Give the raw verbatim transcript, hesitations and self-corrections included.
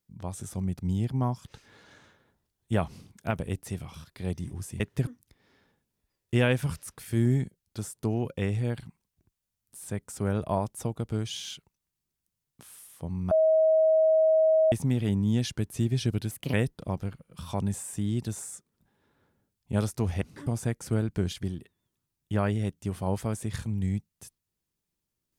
was es so mit mir macht. Ja, eben jetzt einfach gerade raus. Ich habe einfach das Gefühl, dass du eher sexuell angezogen bist vom M***. Wir haben nie spezifisch über das geredet, aber kann es sein, dass, ja, dass du heterosexuell bist? Weil ja, ich hätte auf jeden Fall sicher nichts